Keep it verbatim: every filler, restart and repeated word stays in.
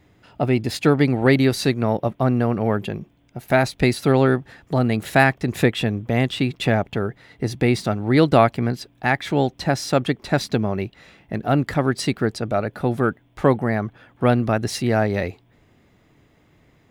of a disturbing radio signal of unknown origin. A fast-paced thriller blending fact and fiction, Banshee Chapter is based on real documents, actual test subject testimony, and uncovered secrets about a covert program run by the C I A.